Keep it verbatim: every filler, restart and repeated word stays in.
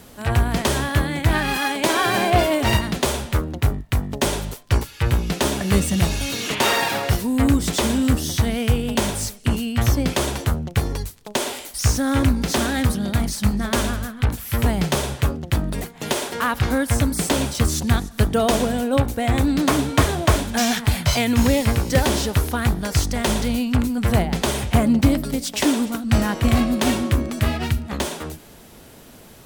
Listen up. Who's to say it's easy? Sometimes life's not fair. I've heard some say just knock, the door will open. Uh, and when it does, you'll find love standing there. And if it's true, I'm knocking.